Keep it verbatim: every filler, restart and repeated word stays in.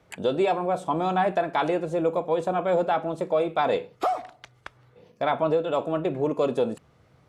जदि आप समय ना तेज काली तो से लोक पैसा ना पाए तो आपको से कही पारे कारण आप डॉक्यूमेंट भूल कर